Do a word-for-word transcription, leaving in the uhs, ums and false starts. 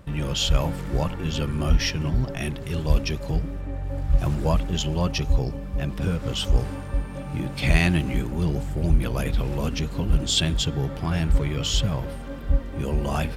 yourself what is emotional and illogical and what is logical and purposeful. You can and you will formulate a logical and sensible plan for yourself, your life,